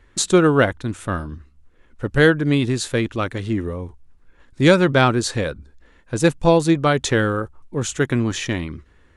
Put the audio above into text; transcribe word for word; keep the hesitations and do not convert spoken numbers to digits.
stood erect and firm, prepared to meet his fate like a hero. The other bowed his head, as if palsied by terror or stricken with shame.